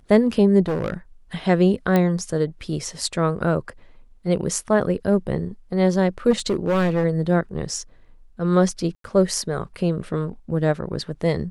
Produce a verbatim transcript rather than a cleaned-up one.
Then came the door, a heavy, iron-studded piece of strong oak, and it was slightly open, and as I pushed it wider in the darkness, a musty, close smell came from whatever was within.